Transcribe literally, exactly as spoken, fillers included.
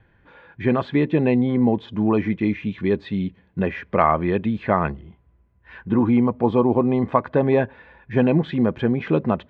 Že na světě není moc důležitějších věcí než právě dýchání. Druhým pozoruhodným faktem je, že nemusíme přemýšlet nad